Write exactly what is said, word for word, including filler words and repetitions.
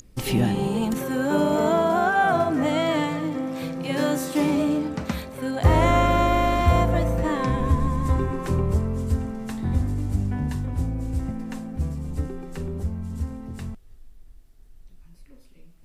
führen.